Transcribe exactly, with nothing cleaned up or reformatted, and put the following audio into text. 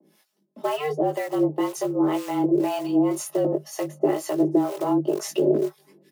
Players other than offensive linemen may enhance the success of a zone blocking scheme.